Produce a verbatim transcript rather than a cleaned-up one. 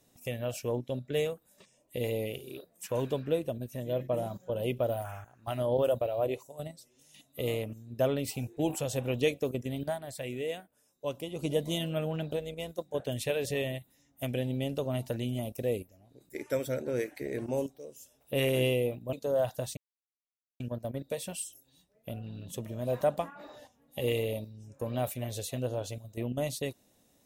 generar su autoempleo, eh, su autoempleo y también generar para, por ahí para mano de obra para varios jóvenes, eh, darles impulso a ese proyecto que tienen ganas, esa idea, o aquellos que ya tienen algún emprendimiento, potenciar ese emprendimiento con esta línea de crédito, ¿no? Estamos hablando de qué montos. Eh, bueno, de hasta cincuenta mil pesos en su primera etapa, eh, con una financiación de hasta cincuenta y un meses.